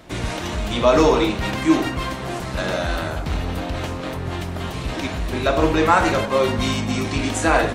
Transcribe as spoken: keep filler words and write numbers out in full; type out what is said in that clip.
di valori in più. Eh, la problematica poi di, di utilizzare